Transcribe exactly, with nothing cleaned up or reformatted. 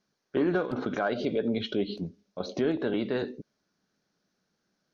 Bilder und Vergleiche werden gestrichen, aus direkter Rede